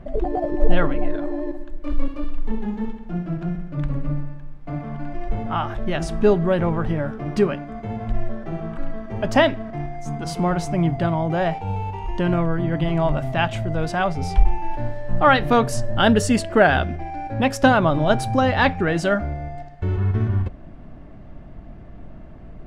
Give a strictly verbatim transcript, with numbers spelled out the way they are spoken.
There we go. Ah, yes, build right over here. Do it. A tent! It's the smartest thing you've done all day. Don't know where you're getting all the thatch for those houses. Alright folks, I'm Deceased Crab. Next time on Let's Play ActRaiser,